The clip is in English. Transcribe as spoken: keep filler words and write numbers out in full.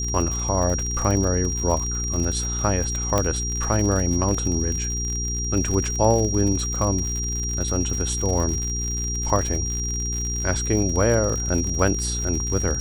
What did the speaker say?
on hard primary rock on this highest, hardest primary mountain ridge, unto which all winds come, as unto the storm, parting, asking where and whence and whither,